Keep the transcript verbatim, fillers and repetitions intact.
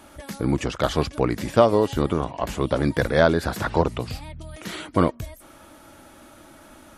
en muchos casos politizados, en otros absolutamente reales, hasta cortos. Bueno,